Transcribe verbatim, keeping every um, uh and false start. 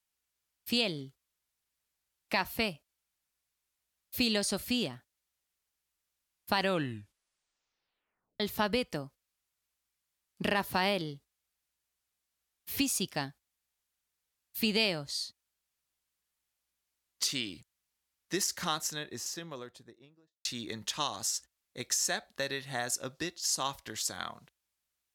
fiel, café, filosofía, farol, alfabeto, Rafael, física, fideos. T. This consonant is similar to the English T in toss, except that it has a bit softer sound.